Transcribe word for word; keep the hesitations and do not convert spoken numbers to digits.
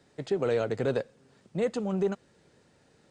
விளையாடுகிறது. நேற்று முன்தினம்